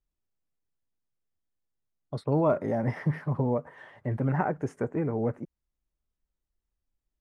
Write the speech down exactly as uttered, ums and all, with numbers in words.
اصل هو يعني هو انت من حقك تستثقله، هو تقيل.